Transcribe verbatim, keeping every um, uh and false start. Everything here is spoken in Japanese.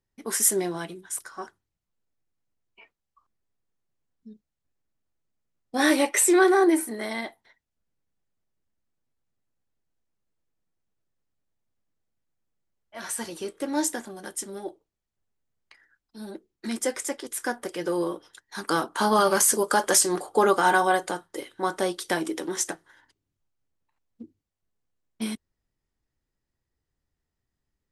おすすめはありますか？うん。わあ、屋久島なんですね。あ、それ言ってました、友達も。うん、めちゃくちゃきつかったけど、なんかパワーがすごかったし、もう心が洗われたって、また行きたいって言ってました。え、